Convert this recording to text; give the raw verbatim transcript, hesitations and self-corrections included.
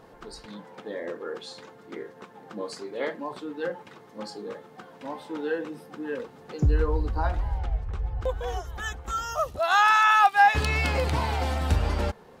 was he there versus here? Mostly there? Mostly there. Mostly there. Mostly there. He's there, in there all the time. Ah, baby!